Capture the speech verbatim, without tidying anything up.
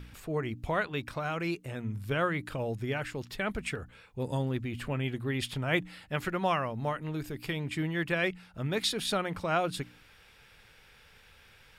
forty, partly cloudy and very cold. The actual temperature will only be twenty degrees tonight. And for tomorrow, Martin Luther King Junior Day, a mix of sun and clouds.